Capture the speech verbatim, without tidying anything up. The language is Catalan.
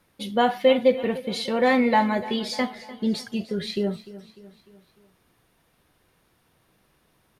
Es va fer de professora en la mateixa institució.